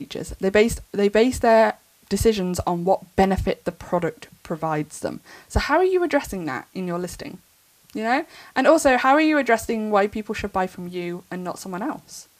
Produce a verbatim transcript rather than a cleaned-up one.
features. They base, they base their decisions on what benefit the product provides them. So how are you addressing that in your listing? You know? And also, how are you addressing why people should buy from you and not someone else?